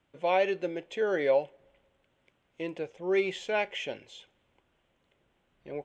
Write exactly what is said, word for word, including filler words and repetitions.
divided the material into three sections. And we're